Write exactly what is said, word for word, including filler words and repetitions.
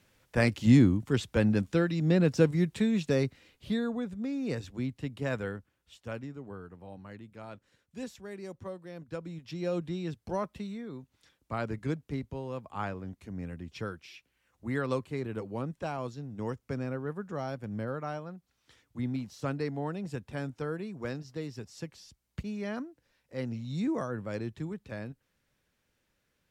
Thank you for spending thirty minutes of your Tuesday here with me as we together study the Word of Almighty God. This radio program, W G O D, is brought to you by the good people of Island Community Church. We are located at one thousand North Banana River Drive in Merritt Island. We meet Sunday mornings at ten thirty, Wednesdays at six p.m., and you are invited to attend